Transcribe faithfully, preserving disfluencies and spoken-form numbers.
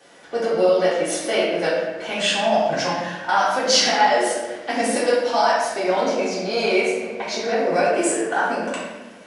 with the world at his feet, with a penchant uh, for jazz and a set of pipes beyond his years. Actually, whoever wrote this, I think